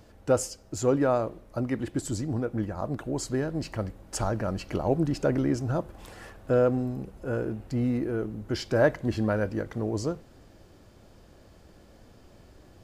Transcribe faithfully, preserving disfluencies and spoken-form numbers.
Das soll ja angeblich bis zu siebenhundert Milliarden groß werden. Ich kann die Zahl gar nicht glauben, die ich da gelesen habe. Ähm, äh, die äh, bestärkt mich in meiner Diagnose.